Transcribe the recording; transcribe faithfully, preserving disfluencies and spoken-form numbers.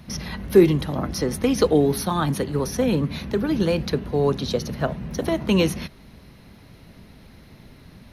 Food intolerances, these are all signs that you're seeing that really led to poor digestive health. So the third thing is